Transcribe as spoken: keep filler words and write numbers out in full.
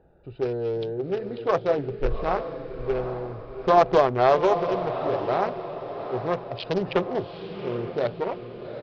שמישהו עשה איזה פשע, ותואר תואר נערו, ואין משיע לה, זאת אומרת, השכנים שמעו תיאטרו,